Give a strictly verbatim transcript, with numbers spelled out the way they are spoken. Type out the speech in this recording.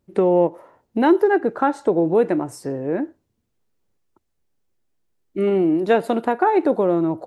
えっと、なんとなく歌詞とか覚えてます？うん。じゃあ、その高いところの